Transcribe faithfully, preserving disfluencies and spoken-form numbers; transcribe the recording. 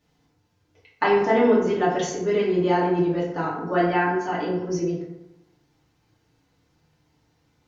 Aiutare Mozilla a perseguire gli ideali di libertà, uguaglianza e inclusività